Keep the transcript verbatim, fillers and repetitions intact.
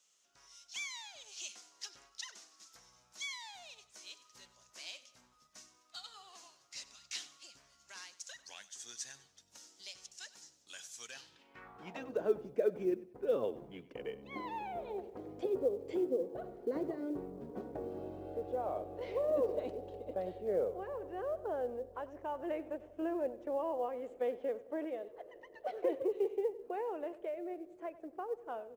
Yay! Come on, jump. Yay! Sit. Good boy. Beg. Oh. Good boy. Come here. Right foot. Right foot out. Left foot. Left foot out. You do the hokey cokey and oh, you get it. Yay! Table, table. Lie down. Good job. Thank you. Thank you. Well done. I just can't believe the fluent Chihuahua you speak. It was brilliant. Well, let's get him ready to take some photos.